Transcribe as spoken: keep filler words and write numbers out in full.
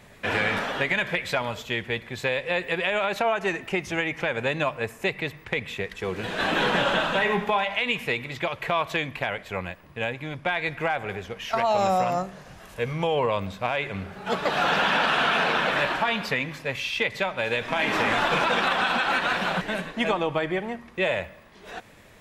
They're going to pick someone stupid because they're... Uh, it's our idea that kids are really clever. They're not. They're thick as pig shit, children. They will buy anything if it's got a cartoon character on it. You know, you give them a bag of gravel if it's got Shrek Aww. on the front. They're morons. I hate them. They're paintings. They're shit, aren't they? They're paintings. You've got a little baby, haven't you? Yeah.